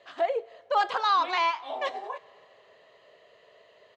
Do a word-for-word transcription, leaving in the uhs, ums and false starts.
เฮ้ยตัวถลอกแหละ